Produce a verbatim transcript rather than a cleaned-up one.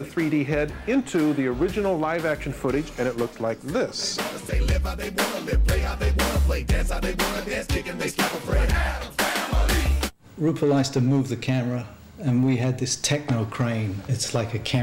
the three D head into the original live action footage, and it looked like this. They wanna say live how they wanna live, play how they wanna play, dance how they wanna dance, kick and they slap a friend. Rupert likes to move the camera, and we had this techno crane. It's like a camera.